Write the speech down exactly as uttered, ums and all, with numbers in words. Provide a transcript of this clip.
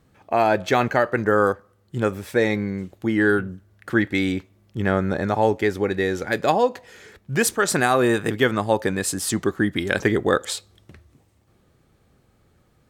Uh, John Carpenter, you know, The Thing, weird, creepy, you know, and the, and the Hulk is what it is. I, the Hulk, this personality that they've given the Hulk in this is super creepy. I think it works.